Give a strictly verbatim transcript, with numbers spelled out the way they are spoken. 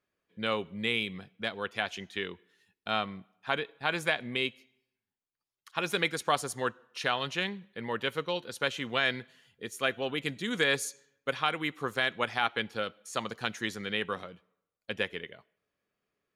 no name that we're attaching to. Um, how do, how does that make how does that make this process more challenging and more difficult, especially when it's like, well, we can do this, but how do we prevent what happened to some of the countries in the neighborhood a decade ago?